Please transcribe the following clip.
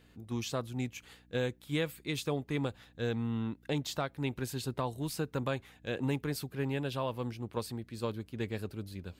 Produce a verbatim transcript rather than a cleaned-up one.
dos Estados Unidos, uh, Kiev. Este é um tema um, em destaque na imprensa estatal russa, também uh, na imprensa ucraniana. Já lá vamos no próximo episódio aqui da Guerra Traduzida.